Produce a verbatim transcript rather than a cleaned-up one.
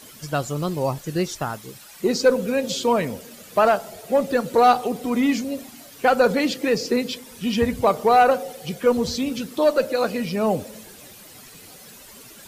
da zona norte do estado. Esse era o grande sonho, para contemplar o turismo cada vez crescente de Jericoacoara, de Camusim, de toda aquela região.